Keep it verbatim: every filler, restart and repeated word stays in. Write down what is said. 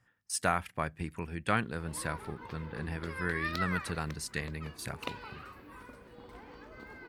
staffed by people who don't live in South Auckland and have a very limited understanding of South Auckland.